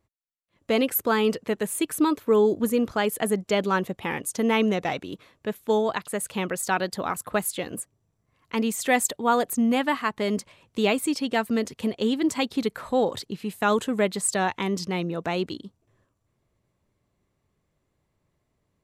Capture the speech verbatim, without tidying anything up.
Ben explained that the six-month rule was in place as a deadline for parents to name their baby before Access Canberra started to ask questions. And he stressed while it's never happened, the A C T government can even take you to court if you fail to register and name your baby.